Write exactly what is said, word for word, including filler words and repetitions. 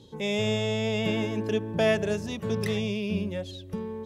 Entre pedras e pedrinhas